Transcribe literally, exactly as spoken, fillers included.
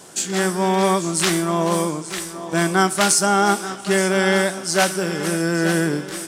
بغزی رو به نفسم گره زده